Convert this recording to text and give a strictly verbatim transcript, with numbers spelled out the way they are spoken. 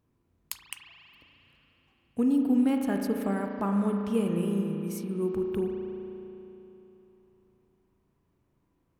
Onígun mẹ́ta tó fara pamọ́ díẹ̀ lẹ́yìn ìrísí roboto.